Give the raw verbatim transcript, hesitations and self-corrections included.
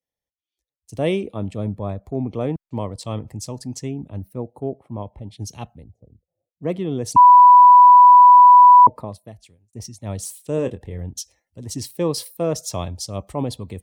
Today, I'm joined by Paul McGlone from our retirement consulting team and Phil Cork from our pensions admin team. Regular listener podcast veterans, this is now his third appearance, but this is Phil's first time, so I promise we'll give